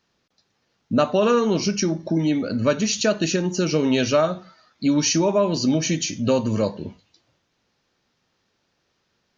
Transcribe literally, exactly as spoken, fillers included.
Napoleon rzucił ku nim dwadzieścia tysięcy żołnierza i usiłował zmusić do odwrotu.